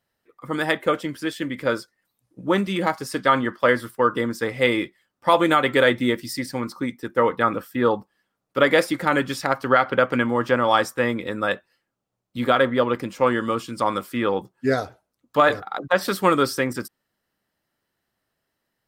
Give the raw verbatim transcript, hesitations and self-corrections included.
from the head coaching position, because when do you have to sit down your players before a game and say, hey, probably not a good idea if you see someone's cleat to throw it down the field. But I guess you kind of just have to wrap it up in a more generalized thing and let you got to be able to control your emotions on the field. Yeah. But yeah. that's just one of those things that's